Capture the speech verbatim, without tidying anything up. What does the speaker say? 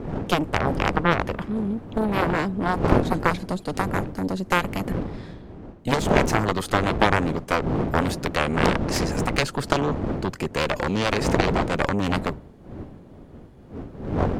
kenttä onkin aika vaativa. Mm-hmm. Mä, mä, mä ajattelin, sen kasvatus tota kautta on tosi tärkeää. Jos Metsähallitus toimii paremmin, kun te onnistutte käymään sisäistä keskustelua, tutkii teidän omia ristiriitoja, teidän omia näkö...